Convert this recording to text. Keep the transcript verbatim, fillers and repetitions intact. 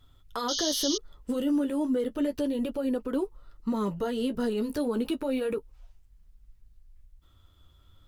ఆకాశం ఉరుములు, మెరుపులతో నిండిపోయినప్పుడు మా అబ్బాయి భయంతో వణికిపోయాడు.